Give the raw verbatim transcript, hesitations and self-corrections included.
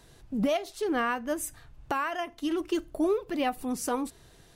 destinadas para aquilo que cumpre a função